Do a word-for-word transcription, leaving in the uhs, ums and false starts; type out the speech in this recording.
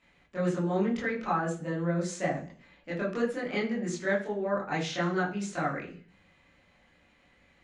There was a momentary pause, then Rose said, "If it puts an end to this dreadful war, I shall not be sorry."